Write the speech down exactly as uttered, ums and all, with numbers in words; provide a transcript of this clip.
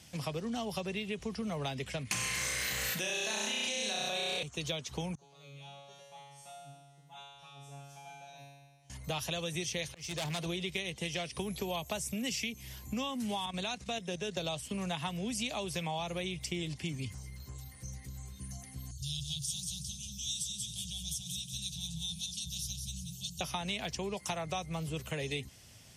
خبرونه او خبري ریپورتونه وړاندې کړم. د تحریک لبیک احتجاج کوونکو داخله وزیر شیخ رشید احمد ویلي کې احتجاج کوونکو واپس نشي نو معاملات به د د لاسونو نه هم وزي او ذمہوار وي ټي ال پی وي. د خاني اچولو قرارداد منزور کړی دی.